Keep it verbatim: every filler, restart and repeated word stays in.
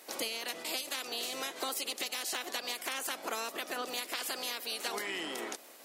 Rei da mima, consegui pegar a chave da minha casa própria, pela minha casa, minha vida. Ui.